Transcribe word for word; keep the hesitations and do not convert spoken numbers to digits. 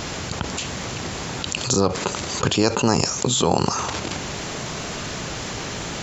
запретная зона